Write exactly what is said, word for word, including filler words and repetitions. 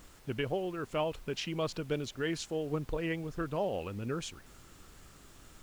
The beholder felt that she must have been as graceful when playing with her doll in the nursery.